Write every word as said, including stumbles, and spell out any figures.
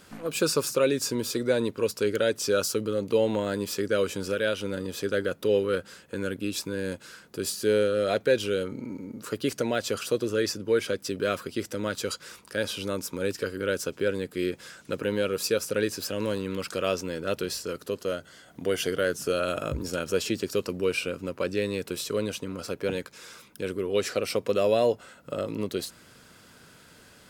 Вообще с австралийцами всегда не просто играть, особенно дома, они всегда очень заряжены, они всегда готовы, энергичные. То есть, опять же, в каких-то матчах что-то зависит больше от тебя, в каких-то матчах, конечно же, надо смотреть, как играет соперник. И, например, все австралийцы все равно они немножко разные, да, то есть кто-то больше играет, не знаю, в защите, кто-то больше в нападении. То есть сегодняшний мой соперник, я же говорю, очень хорошо подавал, ну, то есть